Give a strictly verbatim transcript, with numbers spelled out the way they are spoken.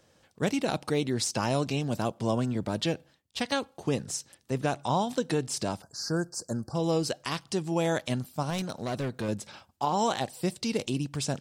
Ready to upgrade your style game without blowing your budget? Check out Quince. They've got all the good stuff, shirts and polos, activewear, and fine leather goods, all at fifty to eighty percent